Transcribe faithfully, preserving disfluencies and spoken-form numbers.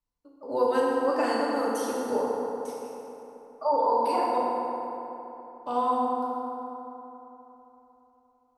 我们我感觉都没有听过。哦哦，K-pop。哦